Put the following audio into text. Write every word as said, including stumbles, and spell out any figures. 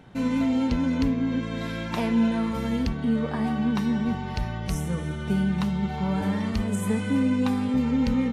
Em nói yêu anh rồi tình qua rất nhanh.